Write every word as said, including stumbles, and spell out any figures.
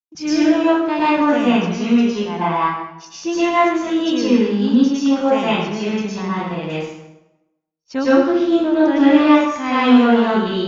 じゅうよっかごぜんじゅうじからしちがつにじゅうににちごぜんじゅうじまでです。食品の取り扱い及び